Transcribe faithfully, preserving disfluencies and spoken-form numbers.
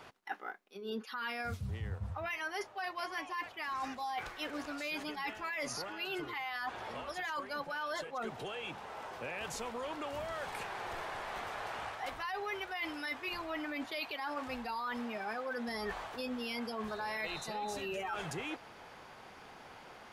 ever in the entire. Alright, now this play wasn't a touchdown, but it was amazing. I tried a screen pass. Look at how go well it was. Complete. And some room to work. If I wouldn't have been, my finger wouldn't have been shaking, I would have been gone here. I would have been in the end zone, but I actually, yeah. Deep.